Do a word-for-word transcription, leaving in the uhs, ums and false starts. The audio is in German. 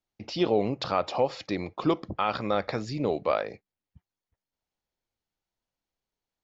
Emeritierung trat Hoff dem Club Aachener Casino bei.